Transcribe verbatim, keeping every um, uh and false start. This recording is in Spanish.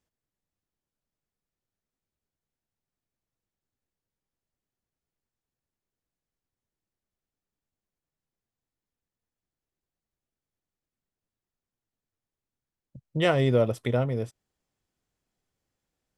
Ya he ido a las pirámides.